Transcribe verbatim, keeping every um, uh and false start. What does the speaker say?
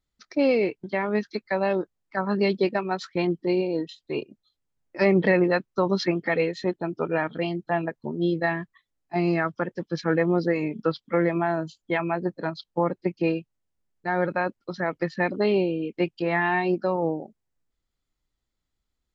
Es que ya ves que cada, cada día llega más gente, este, en realidad todo se encarece, tanto la renta, la comida, eh, aparte pues hablemos de dos problemas ya más de transporte que la verdad, o sea, a pesar de, de que ha ido